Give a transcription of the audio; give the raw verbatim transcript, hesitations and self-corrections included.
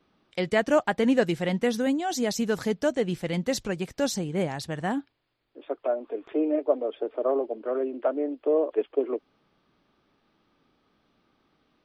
El teatro ha tenido diferentes dueños y ha sido objeto de diferentes proyectos e ideas, ¿verdad? Exactamente. El cine, cuando se cerró, lo compró el ayuntamiento, después lo